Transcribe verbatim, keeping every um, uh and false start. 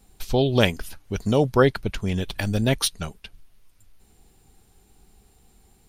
Full length with no break between it and the next note.